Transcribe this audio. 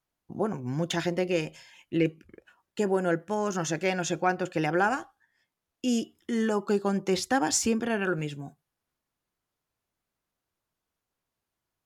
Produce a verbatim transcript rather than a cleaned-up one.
bueno, mucha gente que le, qué bueno el post, no sé qué, no sé cuántos, que le hablaba, y lo que contestaba siempre era lo mismo.